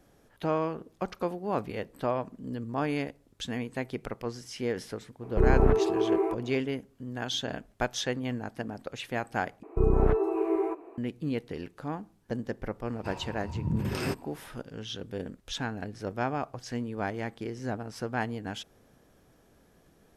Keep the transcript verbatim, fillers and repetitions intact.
to oczko w głowie. To moje, przynajmniej takie propozycje w stosunku do rady, myślę, że podzieli nasze patrzenie na temat oświata i nie tylko. Będę proponować Radzie Gminy Żuków, żeby przeanalizowała, oceniła, jakie jest zaawansowanie nasze